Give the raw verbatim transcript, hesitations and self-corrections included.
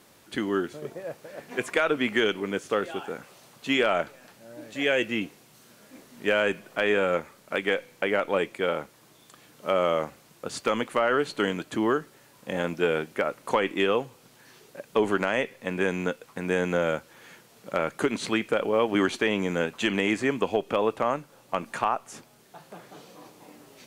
two words. It's got to be good when it starts G I. With that. G I. Right. G I D. Yeah, I I, uh, I got I got like uh, uh, a stomach virus during the tour, and uh, got quite ill overnight, and then and then uh, uh, couldn't sleep that well. We were staying in a gymnasium, the whole Peloton, on cots.